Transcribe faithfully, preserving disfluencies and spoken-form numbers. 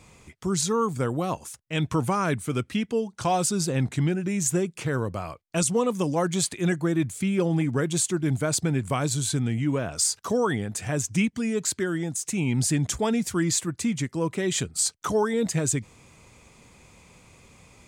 preserve their wealth, and provide for the people, causes, and communities they care about. As one of the largest integrated fee-only registered investment advisors in the U S, Corient has deeply experienced teams in twenty-three strategic locations. Corient has a